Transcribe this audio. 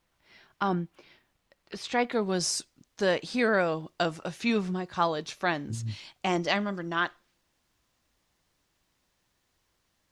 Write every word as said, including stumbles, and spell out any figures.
Um, Stryker was the hero of a few of my college friends, Mhm. and I remember not